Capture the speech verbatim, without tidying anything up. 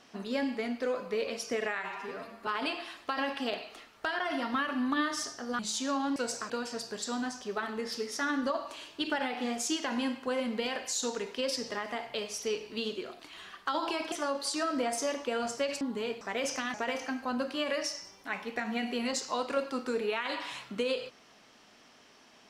también dentro de este ratio, ¿vale? ¿Para qué? Para llamar más la atención a todas las personas que van deslizando y para que así también pueden ver sobre qué se trata este vídeo. Aunque aquí es la opción de hacer que los textos de aparezcan, aparezcan cuando quieres, aquí también tienes otro tutorial de